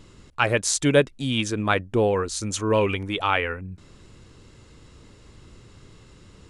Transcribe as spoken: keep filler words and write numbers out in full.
I had stood at ease in my doors since rolling the iron.